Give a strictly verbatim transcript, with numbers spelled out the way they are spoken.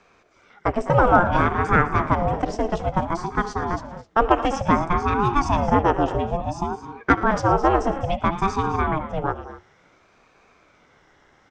Aquesta memòria ressalta que mil tres-centes vuitanta-sis persones van participar entre gener i desembre de dos mil vint-i-cinc a qualsevol de les activitats de gent gran activa.